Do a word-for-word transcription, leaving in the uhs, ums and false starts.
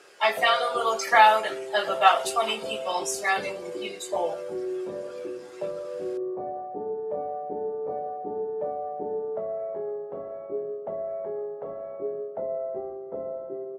I found a little crowd of about twenty people surrounding the huge hole.